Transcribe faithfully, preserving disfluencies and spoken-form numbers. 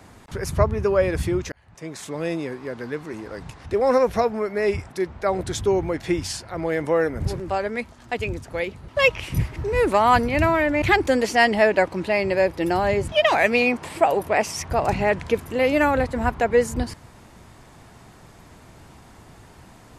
It's probably the way of the future. Things flying, your, your delivery. Like, they won't have a problem with me down to disturb my peace and my environment. It wouldn't bother me. I think it's great. Like, move on, you know what I mean? Can't understand how they're complaining about the noise. You know what I mean? Progress, go ahead, give, you know, let them have their business.